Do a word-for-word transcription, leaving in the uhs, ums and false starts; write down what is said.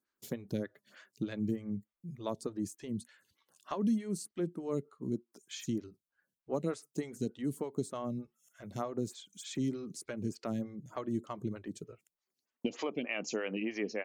fintech, lending, lots of these themes. How do you split work with Sheel? What are things that you focus on, and how does Sheel spend his time? How do you complement each other? The flippant answer and the easiest